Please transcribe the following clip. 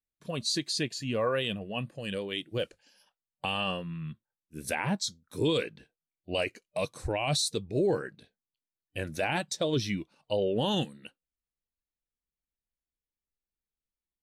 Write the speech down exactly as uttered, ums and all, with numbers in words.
point six six E R A and a one point oh eight whip. Um, that's good, like across the board. And that tells you alone